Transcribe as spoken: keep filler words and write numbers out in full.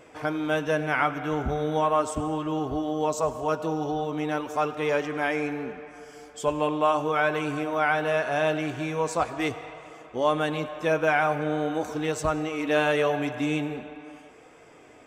محمدًا عبده ورسوله وصفوته من الخلق أجمعين، صلى الله عليه وعلى آله وصحبه ومن اتبعه مخلصاً إلى يوم الدين.